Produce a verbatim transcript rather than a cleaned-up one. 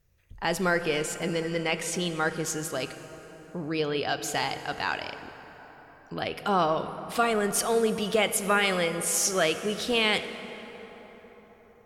as Marcus, and then in the next scene, Marcus is like really upset about it. Like, oh, violence only begets violence. Like, we can't